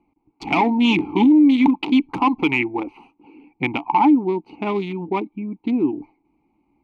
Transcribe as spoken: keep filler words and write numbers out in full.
Tell me whom you keep company with, and I will tell you what you do."